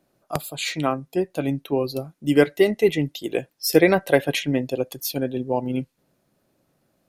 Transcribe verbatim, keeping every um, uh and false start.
Affascinante, talentuosa, divertente e gentile, Serena attrae facilmente l'attenzione degli uomini.